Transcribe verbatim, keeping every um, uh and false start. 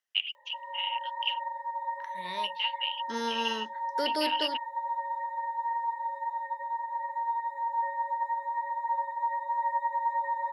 cái lịch trình mà, ơ, kiểu, À, mình đang vẽ lịch trình thì ừm, tui mình tui đoán là tui bạn